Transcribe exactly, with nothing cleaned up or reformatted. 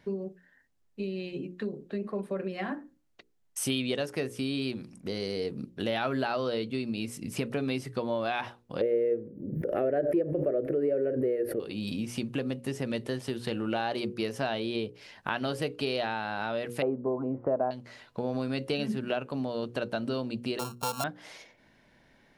tu, y tu, tu inconformidad. Si vieras que sí, eh, le he hablado de ello y me, dice- siempre me dice como, ah, eh, habrá tiempo para otro día hablar de eso y, y simplemente se mete en su celular y empieza ahí a no sé qué, a, a ver Facebook, Instagram, como muy metida en el celular, como tratando de omitir el tema.